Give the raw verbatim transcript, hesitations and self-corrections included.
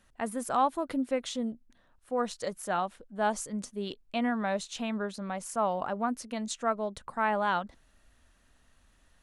As this awful conviction forced itself thus into the innermost chambers of my soul, I once again struggled to cry aloud,